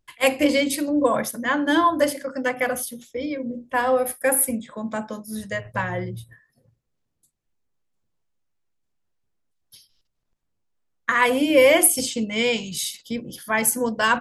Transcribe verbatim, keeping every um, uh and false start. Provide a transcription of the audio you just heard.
É que tem gente que não gosta, né? Ah, não, deixa que eu ainda quero assistir o filme e tal. Eu fico assim, de contar todos os detalhes. Aí esse chinês que vai se mudar